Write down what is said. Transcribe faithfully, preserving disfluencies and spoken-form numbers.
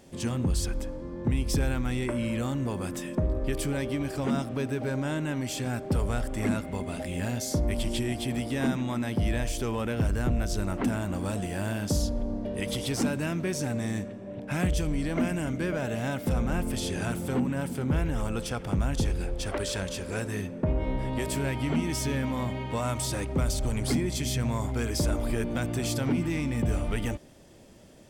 جان واسطه میگذرم یه ایران بابته، یه چونگی میخوام حق بده به من همیشه، حتی وقتی حق با بقیه است. یکی که یکی دیگه اما نگیرش دوباره قدم نزنم تنها ولی هست. یکی که زدم بزنه هر جا میره منم ببره، حرفم حرفشه حرف اون حرف منه، حالا چپم هر چقدر چپش هر چقدره. یه چونگی میرسه ما با هم سگ بس کنیم زیر چشم ما، برسم خدمتش تا میده این ادا بگم